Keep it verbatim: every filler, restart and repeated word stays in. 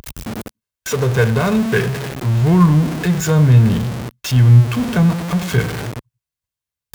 Ŝatatendante volu ekzameni tiun tutan aferon.